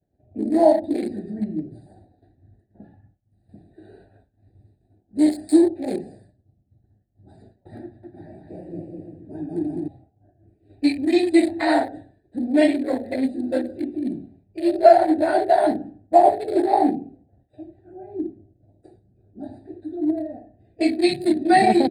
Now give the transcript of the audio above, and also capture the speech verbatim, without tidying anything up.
The wall case of dreams. This suitcase. It reaches out to many locations of cities. England, London, Birmingham. Must get to the mayor. It reaches many